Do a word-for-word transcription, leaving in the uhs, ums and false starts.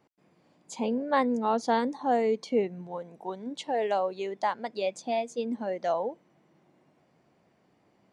請問我想去屯門管翠路要搭乜嘢車先去到